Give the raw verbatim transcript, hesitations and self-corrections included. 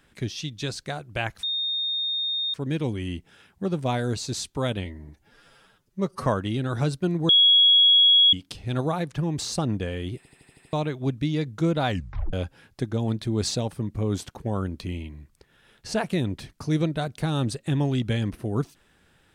because she just got back from Italy, where the virus is spreading. McCarty and her husband were weak and arrived home Sunday. Thought it would be a good idea to go into a self-imposed quarantine. Second, Cleveland dot com's Emily Bamforth